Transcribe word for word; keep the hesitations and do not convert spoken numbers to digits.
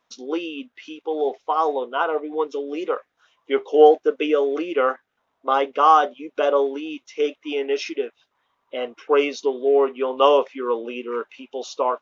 lead, people will follow. Not everyone's a leader. If you're called to be a leader, my God, you better lead. Take the initiative. And praise the Lord, you'll know if you're a leader if people start